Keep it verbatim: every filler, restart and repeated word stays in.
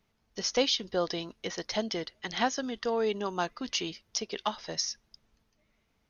The station building is attended and has a Midori no Madoguchi ticket office.